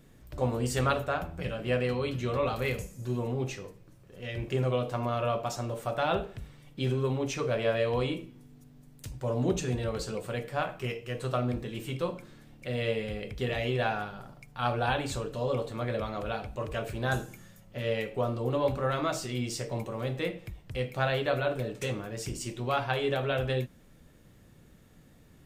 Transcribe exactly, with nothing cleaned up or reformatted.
como dice Marta, pero a día de hoy yo no la veo, dudo mucho. Entiendo que lo estamos ahora pasando fatal y dudo mucho que a día de hoy, por mucho dinero que se le ofrezca, que, que es totalmente lícito, eh, quiera ir a, a hablar y sobre todo de los temas que le van a hablar, porque al final eh, cuando uno va a un programa y se compromete es para ir a hablar del tema, es decir, si tú vas a ir a hablar del